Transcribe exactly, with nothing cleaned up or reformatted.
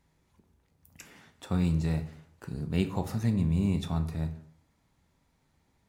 저희 이제 그 메이크업 선생님이 저한테